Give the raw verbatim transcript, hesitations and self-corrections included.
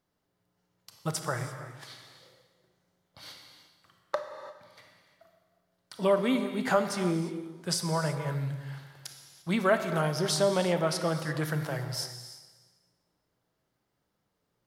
Let's pray. Lord, we, we come to you this morning and we recognize there's so many of us going through different things.